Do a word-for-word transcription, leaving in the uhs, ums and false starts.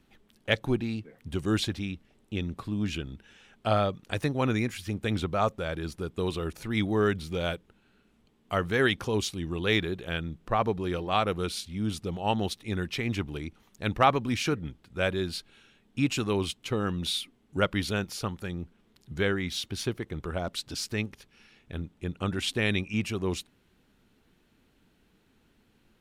Equity, diversity, inclusion. Uh, I think one of the interesting things about that is that those are three words that are very closely related, and probably a lot of us use them almost interchangeably, and probably shouldn't. That is, each of those terms represents something very specific and perhaps distinct, and in understanding each of those